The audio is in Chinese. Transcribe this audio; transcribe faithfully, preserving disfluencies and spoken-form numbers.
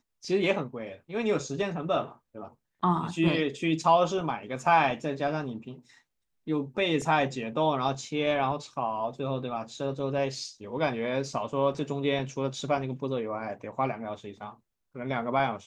其实也很贵，因为你有时间成本嘛，对吧？啊，你去去超市买一个菜，再加上你平又备菜解冻，然后切，然后炒，最后对吧？吃了之后再洗，我感觉少说这中间除了吃饭那个步骤以外，得花两个小时以上，可能两个半小时。